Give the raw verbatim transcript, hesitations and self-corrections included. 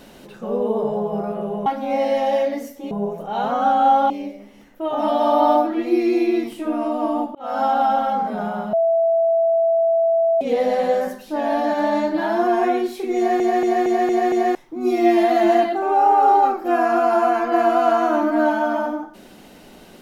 Twór anielskich ani w obliczu Pana jest przenajświętszy, niepokalana.